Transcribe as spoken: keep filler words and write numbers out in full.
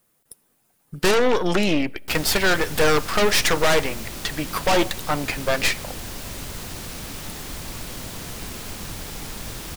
Bill Leeb considered their approach to writing to be quite unconventional.